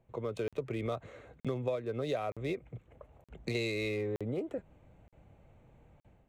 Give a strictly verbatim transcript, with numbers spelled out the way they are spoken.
come ho già detto prima, non voglio annoiarvi e niente.